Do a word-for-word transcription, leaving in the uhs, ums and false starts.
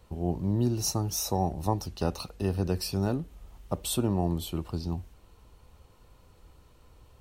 Numéro mille cinq cent vingt-quatre est rédactionnel ? Absolument, monsieur le président.